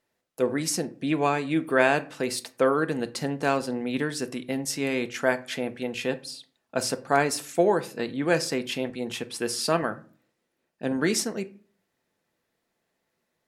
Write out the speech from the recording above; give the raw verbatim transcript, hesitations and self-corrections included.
The recent B Y U grad placed third in the ten thousand meters at the N C double A Track Championships, a surprise fourth at U S A Championships this summer, and recently